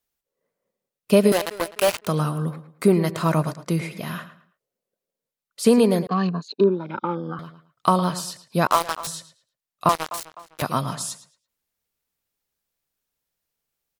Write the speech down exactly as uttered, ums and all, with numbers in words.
Kevyen kuin kehtolaulu, kynnet harovat tyhjää. Sininen taivas yllä ja alla, alas ja alas, alas ja alas.